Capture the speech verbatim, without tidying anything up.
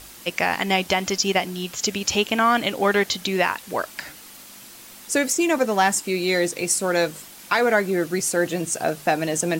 like a, an identity that needs to be taken on in order to do that work. So we've seen over the last few years a sort of, I would argue, a resurgence of feminism and